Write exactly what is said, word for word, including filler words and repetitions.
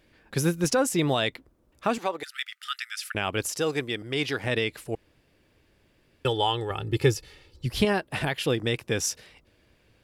Because this, this does seem like House Republicans may be punting this for now, but it's still going to be a major headache for the long run, because you can't actually make this